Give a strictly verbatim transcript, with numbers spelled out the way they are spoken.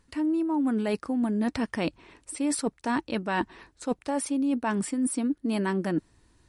नोंथांनि मावमोनलाइखौ मोननो थाखाय से सप्ता एबा सप्तासेनि बांसिनसिम नेनांगोन।